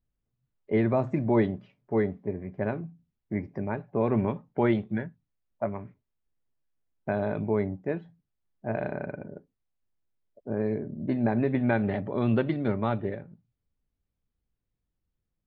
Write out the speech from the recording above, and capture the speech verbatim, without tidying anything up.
Airbus değil, Boeing. Boeing'tir bir Kerem. Büyük ihtimal. Doğru mu? Boeing mi? Tamam. Ee, Boeing'tir. Ee, e, bilmem ne bilmem ne. Onu da bilmiyorum abi ya.